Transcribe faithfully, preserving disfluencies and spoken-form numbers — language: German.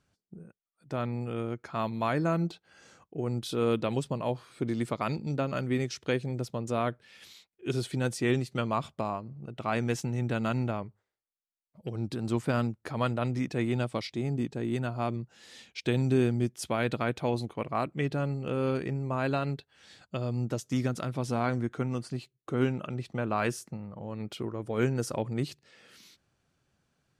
Dann äh, kam Mailand und äh, da muss man auch für die Lieferanten dann ein wenig sprechen, dass man sagt, ist es finanziell nicht mehr machbar. Drei Messen hintereinander. Und insofern kann man dann die Italiener verstehen. Die Italiener haben Stände mit zweitausend, dreitausend Quadratmetern äh, in Mailand, ähm, dass die ganz einfach sagen, wir können uns nicht Köln nicht mehr leisten und oder wollen es auch nicht.